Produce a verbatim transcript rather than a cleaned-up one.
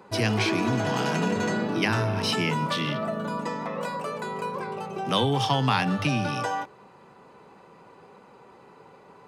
江水暖鸭先知，蒌蒿满地